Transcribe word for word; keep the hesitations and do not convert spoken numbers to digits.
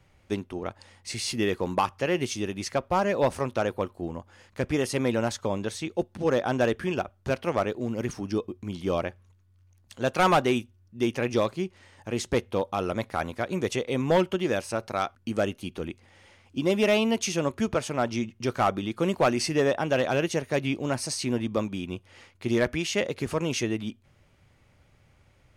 avventura. Si, si deve combattere, decidere di scappare o affrontare qualcuno, capire se è meglio nascondersi oppure andare più in là per trovare un rifugio migliore. La trama dei, dei tre giochi rispetto alla meccanica invece è molto diversa tra i vari titoli. In Heavy Rain ci sono più personaggi giocabili con i quali si deve andare alla ricerca di un assassino di bambini che li rapisce e che fornisce degli